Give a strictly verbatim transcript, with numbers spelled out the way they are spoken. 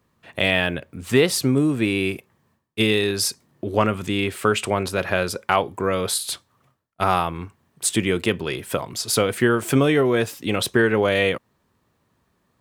And this movie is one of the first ones that has outgrossed um, Studio Ghibli films. So if you're familiar with, you know, Spirited Away,